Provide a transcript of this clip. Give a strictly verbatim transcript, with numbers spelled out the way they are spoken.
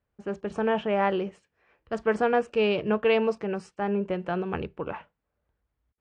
las personas reales, las personas que no creemos que nos están intentando manipular.